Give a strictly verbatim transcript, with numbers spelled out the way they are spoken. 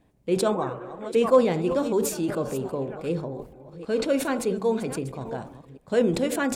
李莊話：被告人亦都好似個被告，幾好。佢推翻證供係正確噶，佢唔推翻